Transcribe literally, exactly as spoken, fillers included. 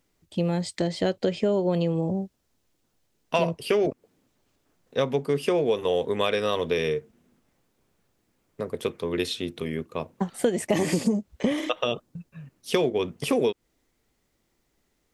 来ましたし、あと兵庫にも来あ、ま、兵庫、いや、僕、兵庫の生まれなので、なんかちょっと嬉しいというか、あ、そうですか。兵庫、兵庫